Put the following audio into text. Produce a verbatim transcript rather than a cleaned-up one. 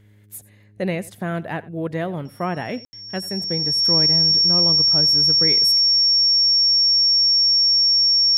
The nest, found at Wardell on Friday, has since been destroyed and no longer poses a risk.